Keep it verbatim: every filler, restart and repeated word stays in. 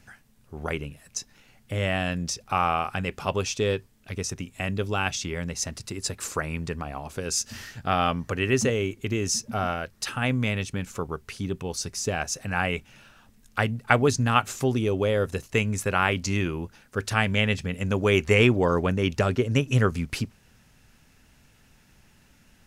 writing it. And uh, and they published it, I guess, at the end of last year, and they sent it to, it's like framed in my office. Um, but it is a, it is uh, time management for repeatable success. And I, I, I was not fully aware of the things that I do for time management in the way they were when they dug it and they interviewed people.